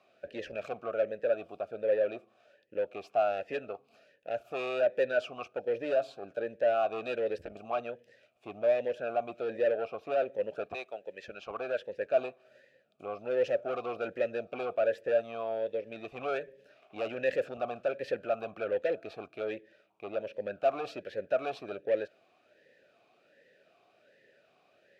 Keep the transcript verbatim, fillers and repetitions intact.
Aquí es un ejemplo realmente la Diputación de Valladolid lo que está haciendo. Hace apenas unos pocos días, el treinta de enero de este mismo año, firmábamos en el ámbito del diálogo social con U G T, con comisiones obreras, con CECALE, los nuevos acuerdos del plan de empleo para este año dos mil diecinueve, y hay un eje fundamental que es el plan de empleo local, que es el que hoy queríamos comentarles y presentarles y del cual